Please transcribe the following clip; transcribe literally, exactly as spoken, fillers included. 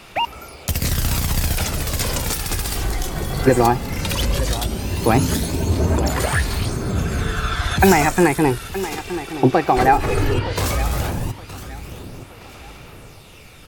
เรียบร้อยสวยข้างในครับข้างในข้างในข้างในครับข้างในผมเปิดกล่องไปแล้ว